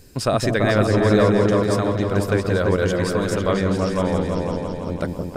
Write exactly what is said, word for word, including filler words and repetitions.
No sa asi tak najviac hovorí, alebo čo tí samotní predstavitelia hovoria, že vyslovene sa bavíme možno tak